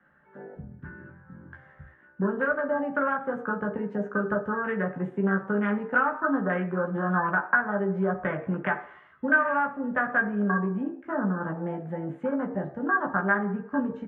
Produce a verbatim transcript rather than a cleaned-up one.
Buongiorno e ben ritrovati ascoltatrici e ascoltatori, da Cristina Artoni al microfono e da Igor Gianora alla regia tecnica. Una nuova puntata di Moby Dick, un'ora e mezza insieme per tornare a parlare di comicità